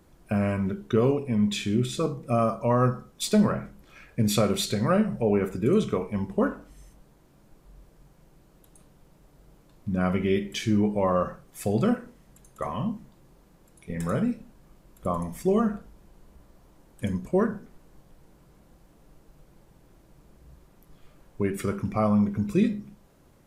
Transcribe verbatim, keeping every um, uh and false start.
and go into sub, uh, our Stingray. Inside of Stingray, all we have to do is go import, navigate to our folder, Gong, game ready, Gong floor, import, wait for the compiling to complete,